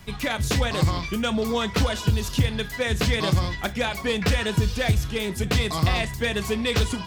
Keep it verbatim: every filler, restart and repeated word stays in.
Cap sweater. Uh-huh. The number one question is, can the feds get us? Uh-huh. I got vendettas and dice games against uh-huh. ass betters and niggas who